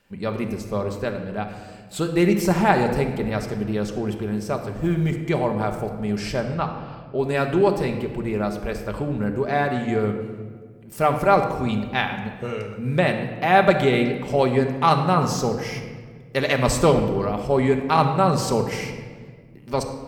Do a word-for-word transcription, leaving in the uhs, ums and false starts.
Jag vill inte ens föreställa mig det. Så det är lite så här jag tänker när jag ska värdera skådespelarinsatser. Hur mycket har de här fått mig att känna? Och när jag då tänker på deras prestationer, då är det ju framförallt Queen Anne. Mm. Men Abigail har ju en annan sorts, eller Emma Stone då, har ju en annan sorts, vad,